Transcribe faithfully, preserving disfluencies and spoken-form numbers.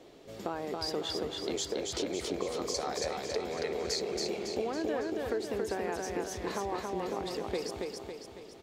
by socially. Used to keep me from going outside. I didn't want anyone to see me. One of the first things I ask is how often they wash their face.